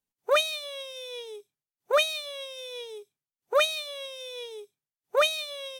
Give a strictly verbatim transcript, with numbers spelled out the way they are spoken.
Whee! Whee! Whee! Whee!